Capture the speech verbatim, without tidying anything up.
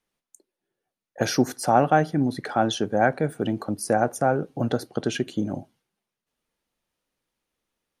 Er schuf zahlreiche musikalische Werke für den Konzertsaal und das britische Kino.